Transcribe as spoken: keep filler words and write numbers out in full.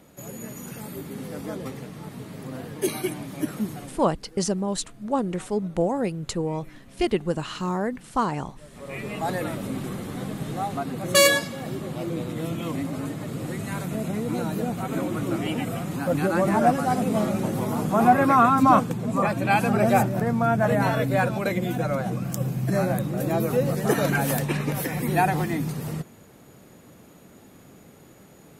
Foot is a most wonderful boring tool fitted with a hard file.